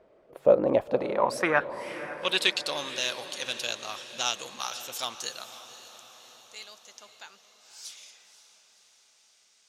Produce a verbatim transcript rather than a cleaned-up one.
uppföljning efter det och se vad du tyckte om det och eventuella lärdomar för framtiden. Det låter toppen.